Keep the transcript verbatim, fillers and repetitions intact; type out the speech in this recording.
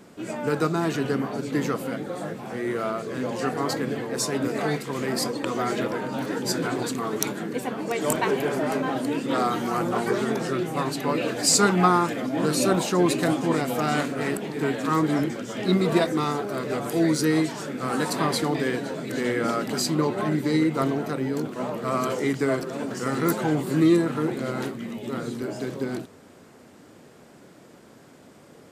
Le dommage est déjà fait. Et euh, je pense qu'elle essaie de contrôler ce dommage avec cet annoncement. Et ça pourrait être parfait? Euh, moi, non, je ne pense pas. Seulement, la seule chose qu'elle pourrait faire est de prendre une, immédiatement euh, de poser euh, l'expansion des, des euh, casinos privés dans l'Ontario euh, et de, de reconvenir euh, de, de, de